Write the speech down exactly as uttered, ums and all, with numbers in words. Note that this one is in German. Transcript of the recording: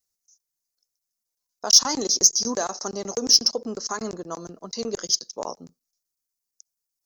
Wahrscheinlich ist Juda von den römischen Truppen gefangen genommen und hingerichtet worden.